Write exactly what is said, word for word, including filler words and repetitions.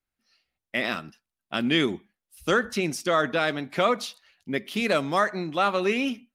And a new thirteen-star diamond coach, Nikita Martin-Lavallée,